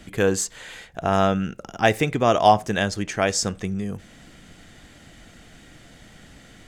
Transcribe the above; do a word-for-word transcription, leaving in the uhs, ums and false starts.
because um, I think about it often as we try something new.